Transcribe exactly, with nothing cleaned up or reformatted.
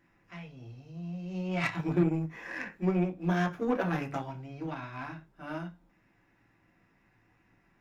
ไอ้มึงมึงมาพูดอะไรตอนนี้วะฮะ